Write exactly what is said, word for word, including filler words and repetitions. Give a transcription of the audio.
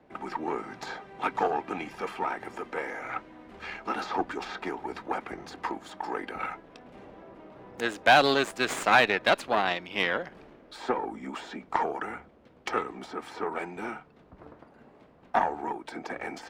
With words, like all beneath the flag of the bear. Let us hope your skill with weapons proves greater. This battle is decided. That's why I'm here. So you seek quarter? Terms of surrender? Our roads into N C